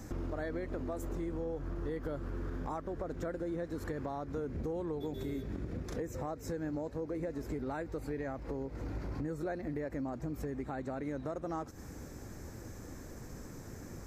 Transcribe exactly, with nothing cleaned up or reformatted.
Private bus थी वो एक ऑटो पर चढ़ गई है, जिसके बाद दो लोगों की इस हादसे में मौत हो गई है, जिसकी लाइव तस्वीरें आपको न्यूज़ लाइन इंडिया के माध्यम से दिखाई जा रही हैं। दर्दनाक